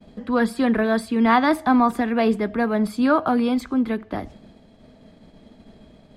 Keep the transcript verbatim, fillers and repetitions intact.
Actuacions relacionades amb els serveis de prevenció aliens contractats.